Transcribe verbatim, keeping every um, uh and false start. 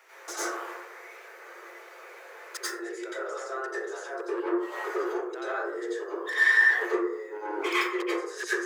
Está bastante interesante. Da, de hecho, ¿no? Eh,